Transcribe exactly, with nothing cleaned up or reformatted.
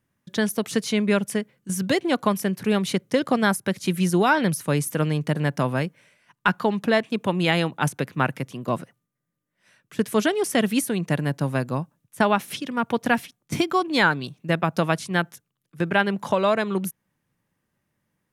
Często przedsiębiorcy zbytnio koncentrują się tylko na aspekcie wizualnym swojej strony internetowej, a kompletnie pomijają aspekt marketingowy. Przy tworzeniu serwisu internetowego cała firma potrafi tygodniami debatować nad wybranym kolorem lub